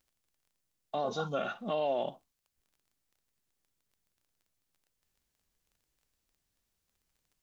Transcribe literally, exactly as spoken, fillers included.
哦，真的哦，